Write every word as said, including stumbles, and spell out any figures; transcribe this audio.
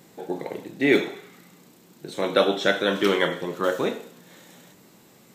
what we're going to do. Just want to double check that I'm doing everything correctly.